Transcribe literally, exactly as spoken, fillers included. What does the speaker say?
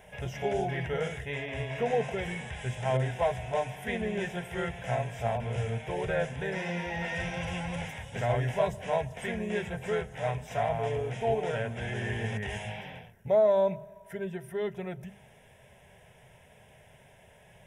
de school weer begint. Kom op Penny. Dus hou je vast, want Phineas en Ferb gaan samen door het licht. Dus hou je vast, want Phineas en Ferb gaan samen door het licht. Man, Phineas en Ferb zijn het